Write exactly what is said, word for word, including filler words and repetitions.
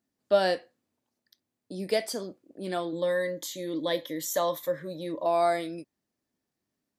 but you get to, you know, learn to like yourself for who you are, and